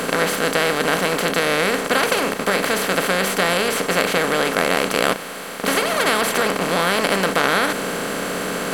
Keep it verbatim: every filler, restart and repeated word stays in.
the rest of the day with nothing to do. But I think breakfast for the first days is actually a really great idea. Does anyone else drink wine in the bar?